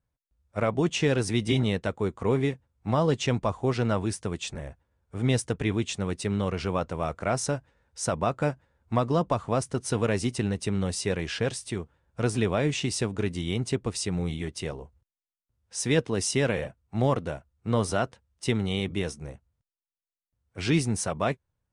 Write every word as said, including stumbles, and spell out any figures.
Рабочее разведение такой крови мало чем похоже на выставочное. Вместо привычного темно-рыжеватого окраса собака могла похвастаться выразительно темно-серой шерстью, разливающейся в градиенте по всему ее телу. Светло-серая морда, но зад темнее бездны. Жизнь собаки